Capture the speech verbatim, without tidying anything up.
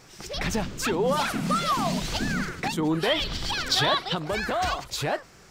가자. 좋아. 좋은데? 샷! 한 번 더. 샷!